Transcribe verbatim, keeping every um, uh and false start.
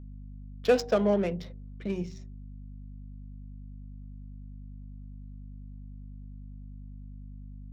Just a moment, please.